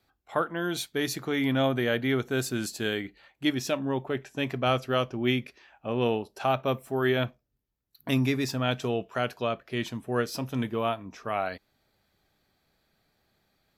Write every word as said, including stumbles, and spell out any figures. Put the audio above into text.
partners. Basically, you know, the idea with this is to give you something real quick to think about throughout the week, a little top up for you, and give you some actual practical application for it, something to go out and try.